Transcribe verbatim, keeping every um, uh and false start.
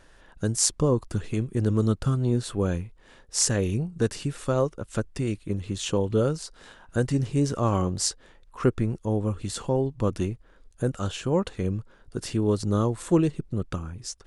and spoke to him in a monotonous way, saying that he felt a fatigue in his shoulders and in his arms, creeping over his whole body, and assured him that he was now fully hypnotized.